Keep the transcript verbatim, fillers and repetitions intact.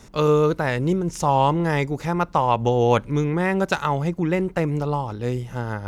เออแต่นี่มันซ้อมไงกูแค่มาต่อบทมึงแม่งก็จะเอาให้กูเล่นเต็มตลอดเลยฮะ